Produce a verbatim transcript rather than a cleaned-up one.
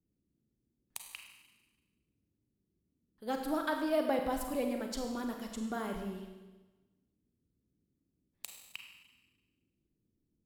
Gatua athire bypass kuria nyama choma na kachumbari.